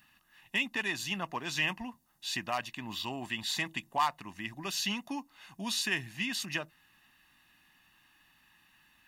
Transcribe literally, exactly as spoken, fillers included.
Em Teresina, por exemplo, cidade que nos ouve em cento e quatro vírgula cinco, o serviço de